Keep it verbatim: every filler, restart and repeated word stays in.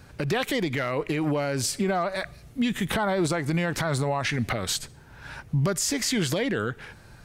A decade ago, it was, you know, you could kind of, it was like the New York Times and the Washington Post. But six years later,